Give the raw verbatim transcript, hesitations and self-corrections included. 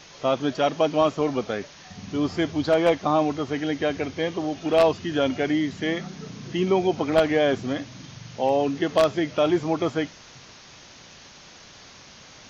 साथ में चार पांच वहाँ से और बताए। तो उससे पूछा गया कहाँ मोटरसाइकिलें क्या करते हैं, तो वो पूरा उसकी जानकारी से तीन लोगों को पकड़ा गया है इसमें, और उनके पास इकतालीस मोटरसाइकिल